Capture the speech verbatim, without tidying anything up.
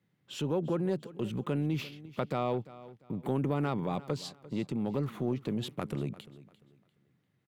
سُہ گوٚو گۄڈٕنٮ۪تھ ازبکن نِش پتہٕ آو گونڈوانا واپس ییٚتہِ مۄغل فوج تٔمِس پتہٕ لٔگۍ